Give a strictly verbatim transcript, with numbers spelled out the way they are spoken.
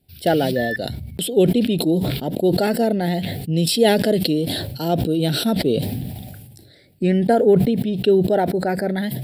चला जाएगा। उस ओ टी पी को आपको क्या करना है, नीचे आकर के आप यहाँ पे इंटर ओ टी पी के ऊपर आपको क्या करना है,